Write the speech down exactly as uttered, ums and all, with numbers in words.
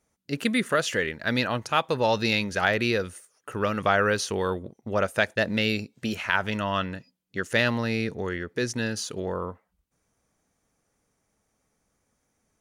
It can be frustrating. I mean, on top of all the anxiety of coronavirus or what effect that may be having on your family or your business or